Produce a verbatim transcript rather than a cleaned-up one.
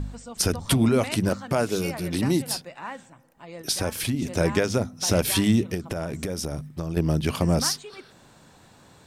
cette douleur qui n'a pas de, de limite. Sa fille est à Gaza. Sa fille est à Gaza, dans les mains du Hamas.